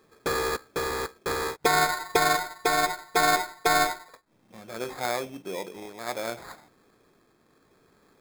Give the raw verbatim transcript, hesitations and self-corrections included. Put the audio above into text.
And that is how you build a lattice